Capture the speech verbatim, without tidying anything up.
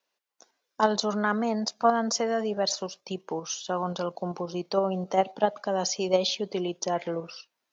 Els ornaments poden ser de diversos tipus, segons el compositor o intèrpret que decideixi utilitzar-los.